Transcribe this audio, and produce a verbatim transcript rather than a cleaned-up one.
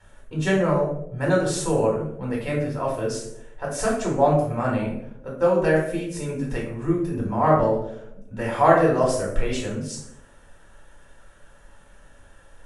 In general, men of the sword, when they came to his office, had such a want of money that though their feet seemed to take root in the marble, they hardly lost their patience.